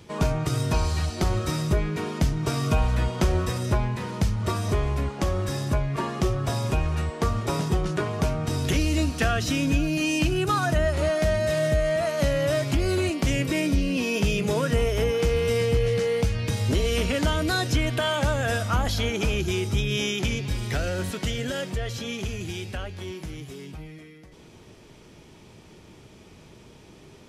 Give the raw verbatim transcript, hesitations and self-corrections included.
자신이 뭐래 디링 디빙이 뭐래 니헬라나 제다 아시디 가수티라 자시 다기